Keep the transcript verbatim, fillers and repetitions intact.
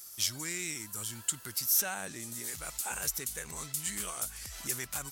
jouer dans une toute petite salle et il me dit mais papa c'était tellement dur, il n'y avait pas